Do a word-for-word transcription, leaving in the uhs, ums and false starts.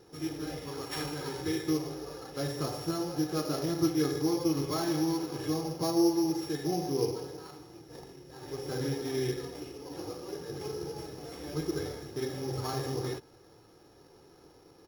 Livre informações a respeito da estação de tratamento de esgoto do bairro João Paulo segundo. Gostaria de... Muito bem, temos mais um...